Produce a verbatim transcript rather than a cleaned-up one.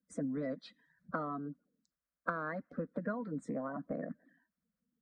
and rich, um, I put the golden seal out there.